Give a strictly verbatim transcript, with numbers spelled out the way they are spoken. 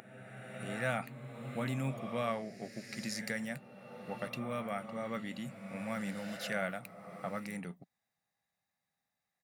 era walina okubaawo okukkiriziganya wakati w'abantu ababiri, omwami n'omukyala abagenda oku